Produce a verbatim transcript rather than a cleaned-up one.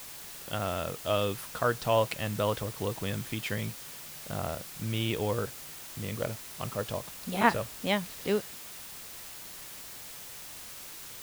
uh, of Card Talk and Bellator Colloquium featuring uh, me or me and Greta on Card Talk. Yeah. So. Yeah. Do it.